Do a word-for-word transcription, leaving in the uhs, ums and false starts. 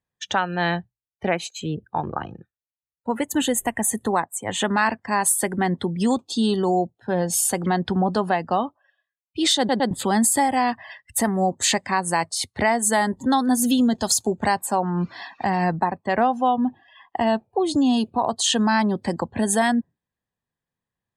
umieszczane treści online. Powiedzmy, że jest taka sytuacja, że marka z segmentu beauty lub z segmentu modowego pisze do influencera, chce mu przekazać prezent, no nazwijmy to współpracą e, barterową. E, później po otrzymaniu tego prezentu